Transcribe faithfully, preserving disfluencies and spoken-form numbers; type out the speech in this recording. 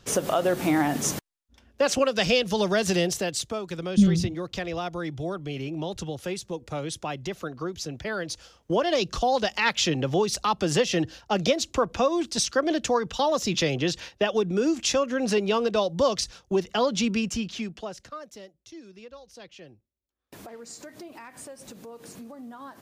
of other parents. That's one of the handful of residents that spoke at the most mm-hmm. recent York County Library Board meeting. Multiple Facebook posts by different groups and parents wanted a call to action to voice opposition against proposed discriminatory policy changes that would move children's and young adult books with L G B T Q plus content to the adult section. By restricting access to books, you are not